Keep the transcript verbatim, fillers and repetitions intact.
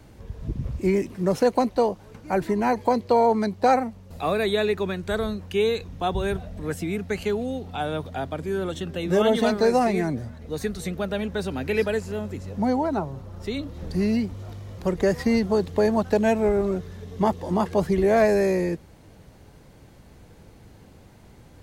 Y no sé cuánto, al final, cuánto aumentar. Ahora ya le comentaron que va a poder recibir P G U a, a partir del ochenta y dos años. Del ochenta y dos años. doscientos cincuenta mil pesos más. ¿Qué le parece esa noticia? Muy buena. ¿Sí? Sí, porque así podemos tener más, más posibilidades de